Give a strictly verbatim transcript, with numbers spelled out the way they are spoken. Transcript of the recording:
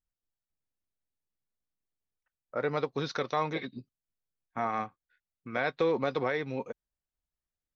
अरे मैं तो कोशिश करता हूँ कि हाँ हाँ। मैं तो मैं तो भाई